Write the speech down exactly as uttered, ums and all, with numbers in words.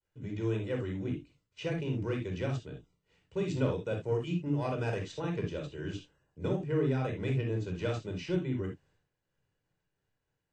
be doing every week. Checking brake adjustment. Please note that for Eaton automatic slack adjusters, no periodic maintenance adjustment should be required.